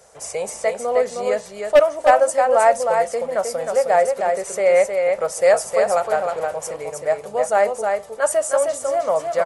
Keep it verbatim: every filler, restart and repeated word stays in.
Ciência e Tecnologia foram julgadas regulares com determinações legais pelo T C E. O processo foi relatado pelo conselheiro Humberto Bozaipo na sessão de dezenove de